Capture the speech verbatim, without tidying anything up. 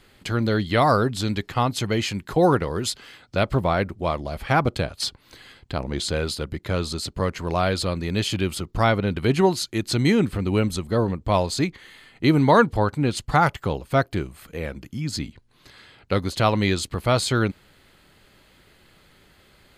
turn their yards into conservation corridors that provide wildlife habitats. Tallamy says that because this approach relies on the initiatives of private individuals, it's immune from the whims of government policy. Even more important, it's practical, effective, and easy. Douglas Tallamy is professor